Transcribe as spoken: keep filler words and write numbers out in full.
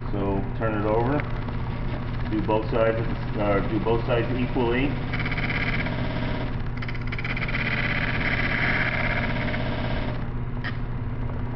So turn it over. Do both sides. Uh, do both sides equally.